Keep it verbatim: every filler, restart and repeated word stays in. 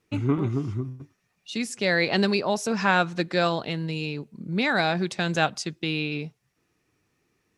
Mm-hmm. She's scary. And then we also have the girl in the mirror who turns out to be